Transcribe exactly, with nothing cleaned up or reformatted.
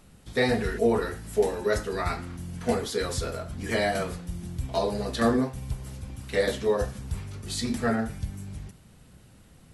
standard order for a restaurant point of sale setup. You have all-in-one terminal, cash drawer, receipt printer,